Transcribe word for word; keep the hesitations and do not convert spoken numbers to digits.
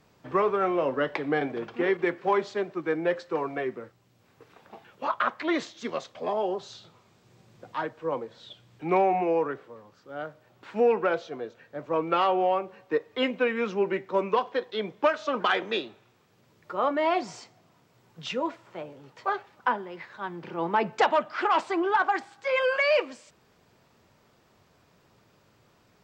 Brother-in-law recommended. Gave the poison to the next-door neighbor. Well, at least she was close. I promise. No more referrals, huh? Full resumes. And from now on, the interviews will be conducted in person by me. Gomez, you failed. What? Alejandro, my double-crossing lover, still lives.